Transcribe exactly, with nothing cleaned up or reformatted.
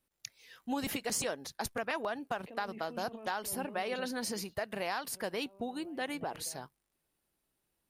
Modificacions es preveuen per tal d'adaptar el servei a les necessitats reals que d'ell puguin derivar-se.